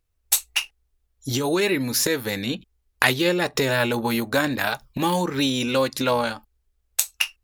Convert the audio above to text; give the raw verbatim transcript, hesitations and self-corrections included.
Yoweri Museveni, aye latelo lobo Uganda ma ori loc loyo.